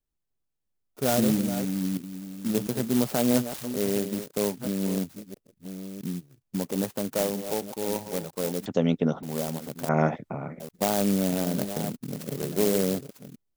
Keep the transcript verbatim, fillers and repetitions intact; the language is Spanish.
Claro. Y estos últimos años he visto que como que me he estancado un poco, bueno, por el hecho también que nos mudamos acá a España, nació mi bebé,